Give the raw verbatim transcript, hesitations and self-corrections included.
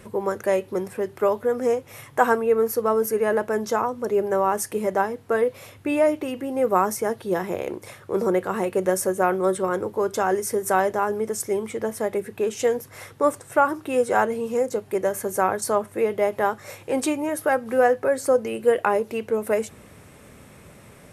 हुकूमत का एक मुनफरद प्रोग्राम है। ताहम ये मनसूबा वज़ीर आला पंजाब मरियम नवाज़ की हिदायत पर पी आई टी बी ने वासिया किया है। उन्होंने कहा है कि दस हज़ार नौजवानों को चालीस से ज़ायद आलमी तस्लीम शुदा सर्टिफिकेशंस मुफ्त फ्राहम किए जा रहे हैं, जबकि दस हज़ार software, data engineers, web developers और दीगर आई टी प्रोफेशनल